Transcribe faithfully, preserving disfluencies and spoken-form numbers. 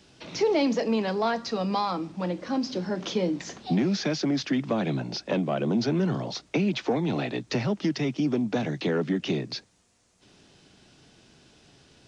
Two names that mean a lot to a mom when it comes to her kids. New Sesame Street vitamins and vitamins and minerals, age formulated to help you take even better care of your kids.